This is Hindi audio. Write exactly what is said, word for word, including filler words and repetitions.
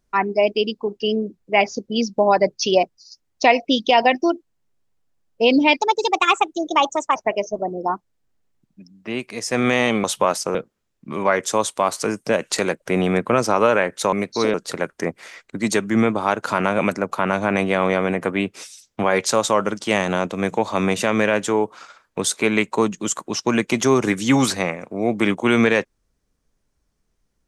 मान गए, तेरी कुकिंग रेसिपीज बहुत अच्छी है। चल ठीक है, अगर तू इन है तो मैं तुझे बता सकती हूँ कि व्हाइट सॉस पास्ता कैसे बनेगा। देख, ऐसे में sauce pasta, white sauce pasta जितने अच्छे लगते नहीं मेरे को ना, ज्यादा रेड सॉस मेरे को ये अच्छे लगते हैं। क्योंकि जब भी मैं बाहर खाना मतलब खाना खाने गया हूँ या मैंने कभी वाइट सॉस ऑर्डर किया है ना, तो मेरे को हमेशा मेरा जो उसके लिए को उस, उसको लेके जो रिव्यूज हैं वो बिल्कुल भी मेरे